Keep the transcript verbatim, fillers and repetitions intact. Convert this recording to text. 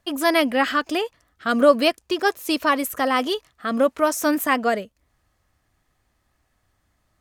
एकजना ग्राहकले हाम्रो व्यक्तिगत सिफारिसका लागि हाम्रो प्रशंसा गरे।